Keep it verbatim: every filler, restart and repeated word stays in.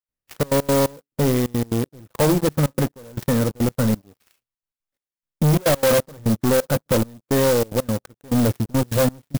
So, eh, el Hobbit es una precuela del Señor de los Anillos. Y ahora, por ejemplo, actualmente, bueno, creo que en los últimos diez años sí